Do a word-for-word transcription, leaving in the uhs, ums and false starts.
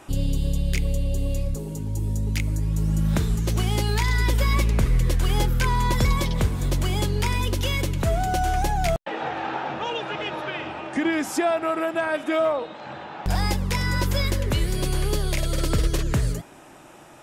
Cristiano Ronaldo.